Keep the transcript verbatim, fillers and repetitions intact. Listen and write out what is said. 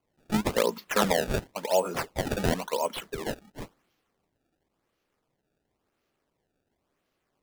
detailed journal of all his astronomical observations.